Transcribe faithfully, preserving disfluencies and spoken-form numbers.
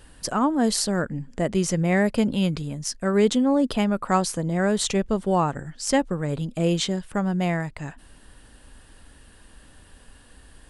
It's almost certain that these American Indians originally came across the narrow strip of water separating Asia from America.